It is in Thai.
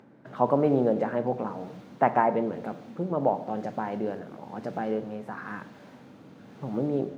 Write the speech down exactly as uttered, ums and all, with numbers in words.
เขาก็ไม่มีเงินจะให้พวกเราแต่กลายเป็นเหมือนกับเพิ่งมาบอกตอนจะปลายเดือนอ๋อจะปลายเดือนเมษาผมไม่มี